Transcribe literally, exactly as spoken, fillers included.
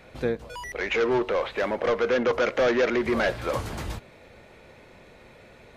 Ricevuto, stiamo provvedendo per toglierli di mezzo.